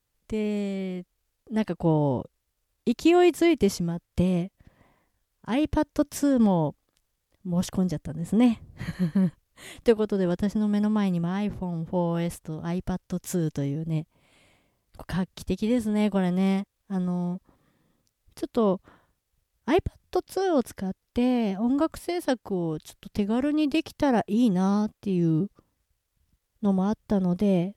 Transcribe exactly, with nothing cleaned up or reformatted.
でなんかこう勢いづいてしまって アイパッドツー も申し込んじゃったんですねということで、私の目の前にも アイフォンフォーエス と アイパッドツー というね、画期的ですねこれね。あのちょっと アイパッドツー を使って音楽制作をちょっと手軽にできたらいいなっていうのもあったので、